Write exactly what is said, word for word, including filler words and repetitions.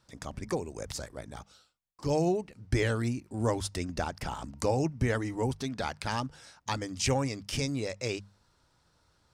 Company. Go to the website right now. goldberry roasting dot com. goldberry roasting dot com. I'm enjoying Kenya eight.